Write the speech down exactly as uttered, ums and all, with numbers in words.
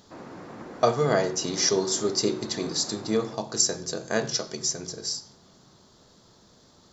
A variety shows rotate between the studio, hawker centre and shopping centres.